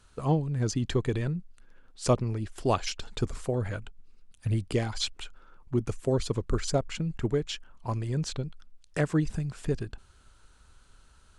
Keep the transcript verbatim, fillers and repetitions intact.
own as he took it in, suddenly flushed to the forehead, and he gasped with the force of a perception to which, on the instant, everything fitted.